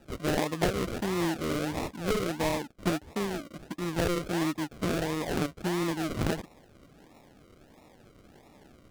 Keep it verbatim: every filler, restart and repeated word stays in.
that evolution is really about complete erosion and decay of humanity.